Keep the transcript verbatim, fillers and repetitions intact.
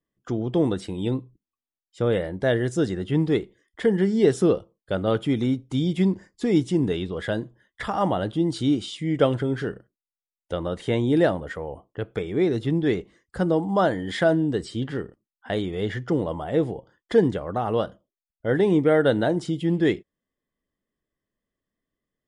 主动的请缨。萧衍带着自己的军队，趁着夜色赶到距离敌军最近的一座山，插满了军旗，虚张声势。等到天一亮的时候，这北魏的军队看到漫山的旗帜，还以为是中了埋伏，阵脚大乱。而另一边的南齐军队